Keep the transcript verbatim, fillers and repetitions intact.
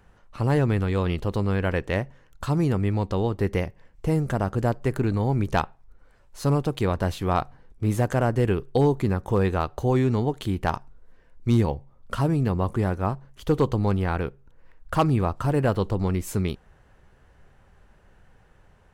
花嫁のように整えられて、神の身元を出て、天から下ってくるのを見た。その時私は、御座から出る大きな声がこういうのを聞いた。見よ、神の幕屋が人と共にある。神は彼らと共に住み、